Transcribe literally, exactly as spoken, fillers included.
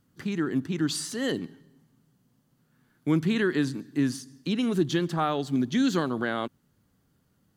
Peter and Peter's sin. When Peter is, is eating with the Gentiles, when the Jews aren't around,